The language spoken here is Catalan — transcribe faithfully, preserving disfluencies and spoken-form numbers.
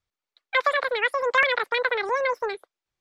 Els seus altres negocis inclouen altres plantes d'energia i medicines.